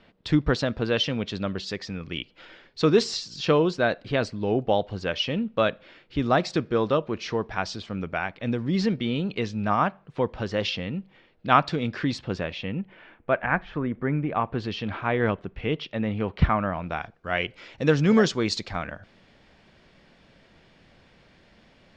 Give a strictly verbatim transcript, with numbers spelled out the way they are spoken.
two percent possession, which is number six in the league. So this shows that he has low ball possession, but he likes to build up with short passes from the back. And the reason being is not for possession, not to increase possession, but actually bring the opposition higher up the pitch, and then he'll counter on that, right? And there's numerous ways to counter.